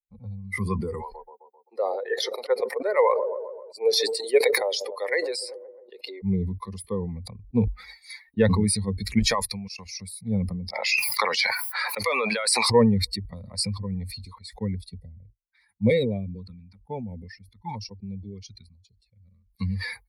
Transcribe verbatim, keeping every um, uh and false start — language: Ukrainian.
Що за дерево? Да, якщо конкретно про дерево, значить є така штука Redis, який ми використовуємо там. Ну, я колись його підключав, тому що щось, я не пам'ятаю, що. Коротше, напевно, для асинхронів, типу, асинхронів якихось колів, типу, мейла, або там інтеркому, або щось такого, щоб не було чути, значить. Mm-hmm.